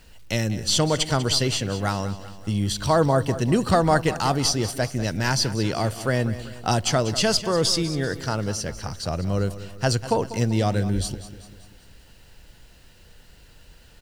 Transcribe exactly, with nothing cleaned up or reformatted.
And so much conversation around the used car market, the new car market, obviously affecting that massively. Our friend uh, Charlie Chesborough, senior economist at Cox Automotive, has a quote in the Auto News.